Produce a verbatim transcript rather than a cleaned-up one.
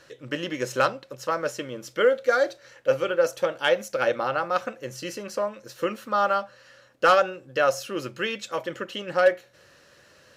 ein beliebiges Land und zweimal Simian Spirit Guide. Das würde das Turn eins drei Mana machen. In Ceasing Song ist fünf Mana. Daran das Through the Breach auf den Protein Hulk.